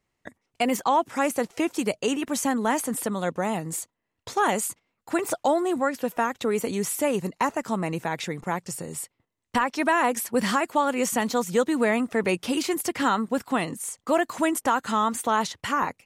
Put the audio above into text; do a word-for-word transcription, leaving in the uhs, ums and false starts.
and is all priced at fifty to eighty percent less than similar brands. Plus, Quince only works with factories that use safe and ethical manufacturing practices. Pack your bags with high-quality essentials you'll be wearing for vacations to come with Quince. Go to quince.com slash pack